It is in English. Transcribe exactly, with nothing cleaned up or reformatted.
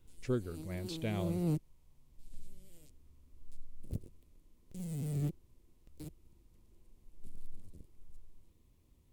Trigger glanced down.